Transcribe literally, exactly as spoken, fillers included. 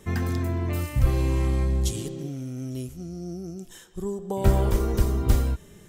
จิตนิ่งรู้บอก